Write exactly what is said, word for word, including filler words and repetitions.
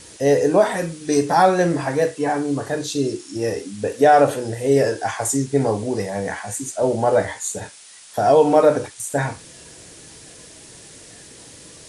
آآ الواحد بيتعلّم حاجات يعني ما كانش ي ب يعرف إن هي الأحاسيس دي موجودة، يعني أحاسيس أول مرّة يحسّها، فأول مرّة بتحسّها